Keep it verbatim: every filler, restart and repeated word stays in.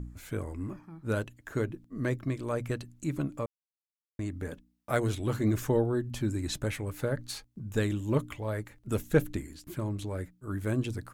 film mm-hmm. that could make me like it even a tiny bit. I was looking forward to the special effects. They look like the fifties. Films like Revenge of the